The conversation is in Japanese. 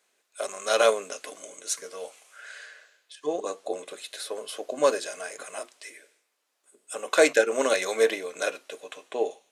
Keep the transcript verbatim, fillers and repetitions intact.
あの習うんだと思うんですけど、小学校の時ってそそこまでじゃないかなっていう。あの書いてあるものが読めるようになるってことと、